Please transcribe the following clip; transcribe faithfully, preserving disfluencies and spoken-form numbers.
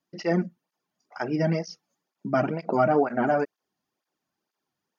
Udaletxean, agidanez, barneko arauen arabera,